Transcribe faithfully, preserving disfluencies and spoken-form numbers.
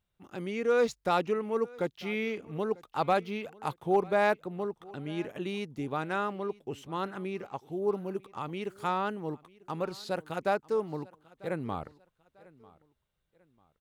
امیر ٲسۍ تاج الملک کچی، ملک اباجی اخور بیک، ملک امیر علی دیوانہ، ملک عثمان امیر اخور، ملک آمیر خان، ملک امر سرختہ تہٕ ملک ہرن مار۔